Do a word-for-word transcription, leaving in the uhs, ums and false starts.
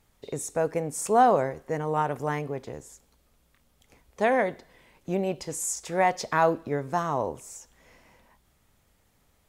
is spoken slower than a lot of languages. Third, you need to stretch out your vowels.